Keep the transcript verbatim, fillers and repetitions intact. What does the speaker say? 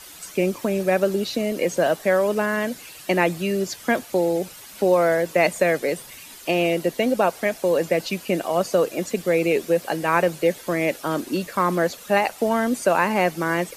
Skin Queen Revolution. It's an apparel line, and I use Printful for that service. And the thing about Printful is that you can also integrate it with a lot of different um, e-commerce platforms. So I have mine